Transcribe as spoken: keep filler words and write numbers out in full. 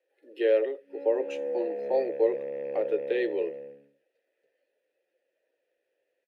Girl works on homework at a table.